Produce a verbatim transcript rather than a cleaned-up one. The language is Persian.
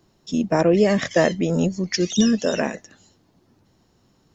برای اختربینی وجود ندارد.